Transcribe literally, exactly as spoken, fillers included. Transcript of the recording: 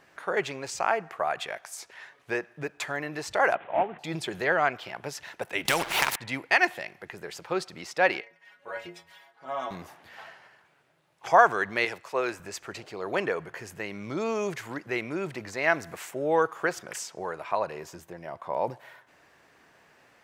encouraging the side projects that, that turn into startups. All the students are there on campus, but they don't have to do anything because they're supposed to be studying, right? Um, Harvard may have closed this particular window because they moved, they moved exams before Christmas, or the holidays as they're now called,